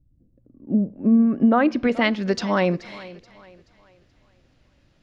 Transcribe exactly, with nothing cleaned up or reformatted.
ninety percent of the time,